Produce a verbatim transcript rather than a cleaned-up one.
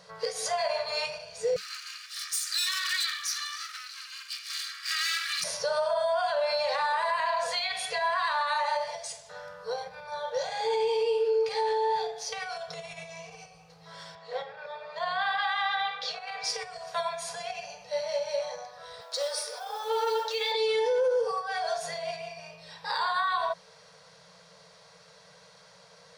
This ain't easy. Story has its guys. When the pain gets too deep and the night keeps you from sleeping, just look and you will see.